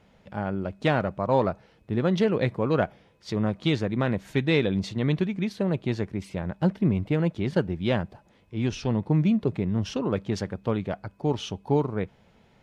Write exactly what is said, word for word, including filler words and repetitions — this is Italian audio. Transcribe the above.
alla chiara parola dell'Evangelo, ecco allora se una Chiesa rimane fedele all'insegnamento di Cristo è una Chiesa cristiana, altrimenti è una Chiesa deviata. E io sono convinto che non solo la Chiesa cattolica ha corso, corre